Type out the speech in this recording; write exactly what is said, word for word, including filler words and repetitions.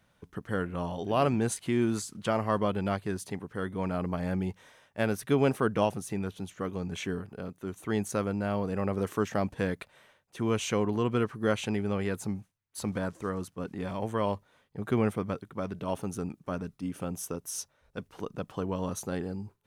prepared at all. A lot of miscues. John Harbaugh did not get his team prepared going out of Miami. And it's a good win for a Dolphins team that's been struggling this year. Uh, they're three and seven now. They don't have their first round pick. Tua showed a little bit of progression, even though he had some some bad throws. But yeah, overall, you know, good win for by, by the Dolphins and by the defense that's that pl- that played well last night and